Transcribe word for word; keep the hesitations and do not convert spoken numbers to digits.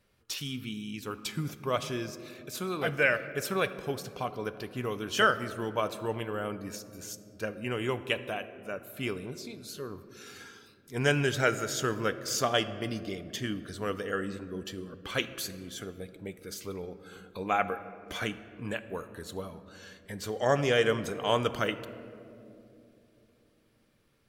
T Vs or toothbrushes. It's sort of like I'm there. It's sort of like post-apocalyptic. You know, there's sure. like these robots roaming around. These, this, you know, you don't get that that feeling. It's sort of, and then there has this sort of like side mini game too, because one of the areas you can go to are pipes, and you sort of like make this little elaborate pipe network as well. And so on the items and on the pipe,